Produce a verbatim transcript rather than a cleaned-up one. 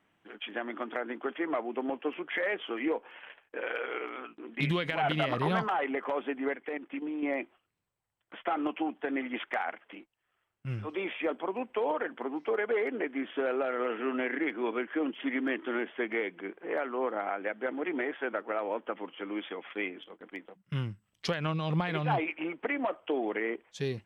ci siamo incontrati in quel film, ha avuto molto successo. Io eh, I due carabinieri, guarda, ma come no? mai le cose divertenti mie stanno tutte negli scarti? Mm. Lo dissi al produttore, il produttore venne e disse: ha ragione Enrico, perché non si rimettono queste gag? E allora le abbiamo rimesse, e da quella volta forse lui si è offeso, capito? Mm. Cioè non, ormai non... Dai, il primo attore sì.